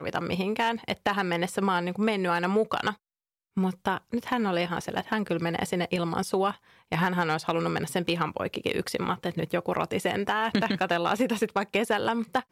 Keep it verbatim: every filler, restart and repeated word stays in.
tarvita mihinkään. Että tähän mennessä mä oon niin kuin mennyt aina mukana. Mutta nyt hän oli ihan sillä, että hän kyllä menee sinne ilman sua. Ja hänhän olisi halunnut mennä sen pihan poikkikin yksin. Mä ajattelin, että nyt joku roti sentää, että katsellaan sitä sitten vaikka kesällä. Mutta